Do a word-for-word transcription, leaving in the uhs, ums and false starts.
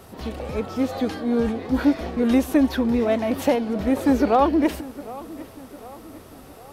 At least you, you, you listen to me when I tell you this is wrong, this is